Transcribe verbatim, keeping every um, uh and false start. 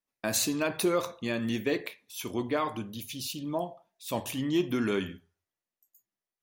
Un sénateur et un évêque se regardent difficilement sans cligner de l'œil.